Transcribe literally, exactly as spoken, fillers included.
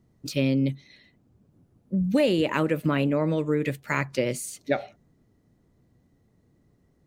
tin way out of my normal route of practice. Yep.